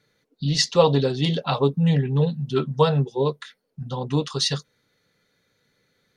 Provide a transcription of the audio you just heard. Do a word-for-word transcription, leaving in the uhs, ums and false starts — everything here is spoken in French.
L'histoire de la ville a retenu le nom de Boinebroke dans d'autres circonstances.